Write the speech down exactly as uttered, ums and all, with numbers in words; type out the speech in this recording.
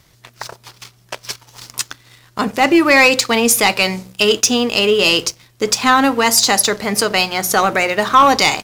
On February twenty-second, eighteen eighty-eight, the town of West Chester, Pennsylvania celebrated a holiday.